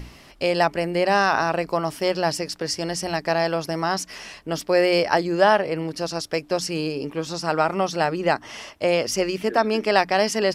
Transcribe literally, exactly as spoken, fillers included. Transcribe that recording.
El aprender a, a reconocer las expresiones en la cara de los demás nos puede ayudar en muchos aspectos e incluso salvarnos la vida. Eh, se dice también que la cara es el